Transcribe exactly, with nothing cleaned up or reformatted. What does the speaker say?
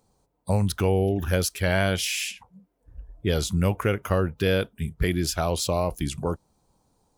owns gold, has cash. He has no credit card debt. He paid his house off. He's worked